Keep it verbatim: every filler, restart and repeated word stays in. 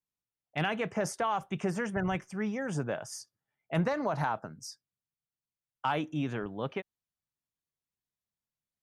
And I get pissed off because there's been like three years of this. And then what happens? I either look at